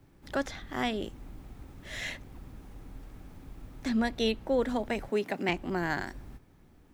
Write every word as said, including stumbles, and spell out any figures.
ก็ใช่แต่เมื่อกี้กูโทรไปคุยกับแม็กมา